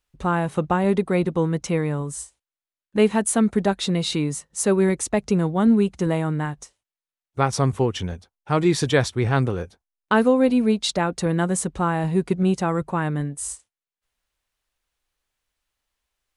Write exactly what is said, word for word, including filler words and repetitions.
supplier for biodegradable materials. They've had some production issues, so we're expecting a one-week delay on that. That's unfortunate. How do you suggest we handle it? I've already reached out to another supplier who could meet our requirements.